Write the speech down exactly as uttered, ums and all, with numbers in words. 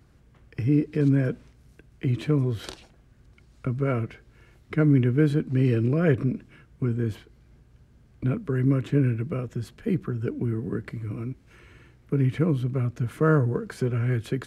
he, in that, he tells about coming to visit me in Leiden with this, not very much in it about this paper that we were working on, but he tells about the fireworks that I had succeeded